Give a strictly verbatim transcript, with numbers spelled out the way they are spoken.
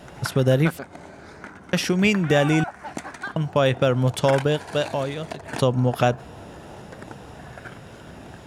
اسپدری شومین دلیل پایپر مطابق به آیات کتاب مقدس